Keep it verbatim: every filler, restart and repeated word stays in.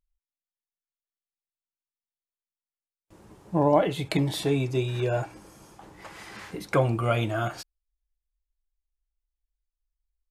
Alright, as you can see, the uh, it's gone grey now.